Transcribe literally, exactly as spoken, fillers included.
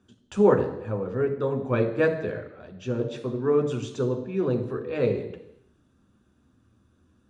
toward it. However, it don't quite get there, I judge, for the roads are still appealing for aid.